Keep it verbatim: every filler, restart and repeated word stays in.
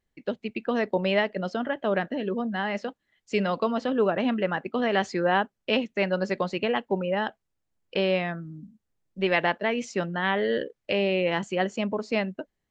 sitios típicos de comida, que no son restaurantes de lujo, nada de eso, sino como esos lugares emblemáticos de la ciudad, este, en donde se consigue la comida em, de verdad tradicional, eh, así al cien por ciento.